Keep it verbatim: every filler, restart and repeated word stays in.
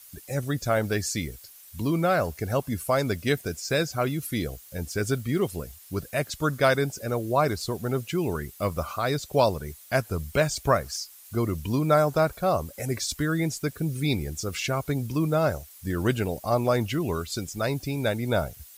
every time they see it. Blue Nile can help you find the gift that says how you feel and says it beautifully, with expert guidance and a wide assortment of jewelry of the highest quality at the best price. Go to Blue Nile dot com and experience the convenience of shopping Blue Nile, the original online jeweler since nineteen ninety-nine.